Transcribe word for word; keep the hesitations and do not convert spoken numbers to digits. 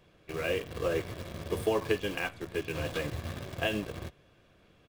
right? Like, before Pigeon, after Pigeon, I think. And